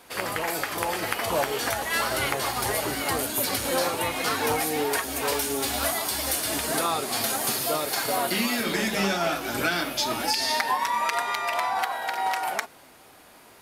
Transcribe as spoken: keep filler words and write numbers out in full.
I Lidija Rančić.